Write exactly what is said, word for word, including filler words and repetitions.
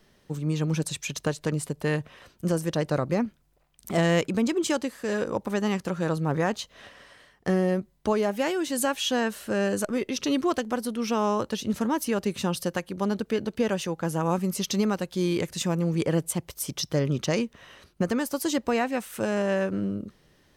mówi mi, że muszę coś przeczytać, to niestety zazwyczaj to robię. I będziemy dzisiaj o tych opowiadaniach trochę rozmawiać. Pojawiają się zawsze w... Jeszcze nie było tak bardzo dużo też informacji o tej książce, takiej, bo ona dopiero, dopiero się ukazała, więc jeszcze nie ma takiej, jak to się ładnie mówi, recepcji czytelniczej. Natomiast to, co się pojawia w